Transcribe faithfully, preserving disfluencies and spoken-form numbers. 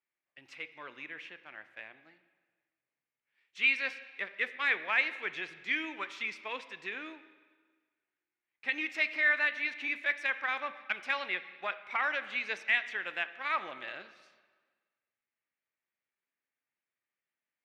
and take more leadership in our family? Jesus, if, if my wife would just do what she's supposed to do, can you take care of that, Jesus? Can you fix that problem? I'm telling you, what part of Jesus' answer to that problem is,